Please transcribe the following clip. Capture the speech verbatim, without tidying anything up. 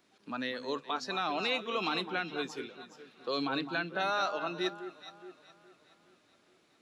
মানে ওর পাশে না অনেকগুলো মানি প্ল্যান্ট হয়েছিল, তো ওই মানি প্ল্যান্টটা ওখান দিয়ে